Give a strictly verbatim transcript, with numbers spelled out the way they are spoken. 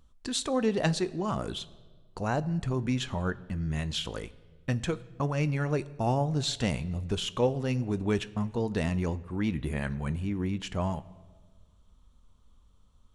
Distorted as it was, gladdened Toby's heart immensely, and took away nearly all the sting of the scolding with which Uncle Daniel greeted him when he reached home.